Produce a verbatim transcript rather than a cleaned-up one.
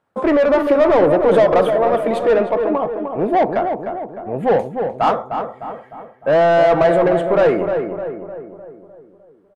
o primeiro da fila, não. Eu vou cruzar o braço e ficar lá na fila esperando pra tomar. Não vou, cara. Não vou, tá? É mais ou menos por aí.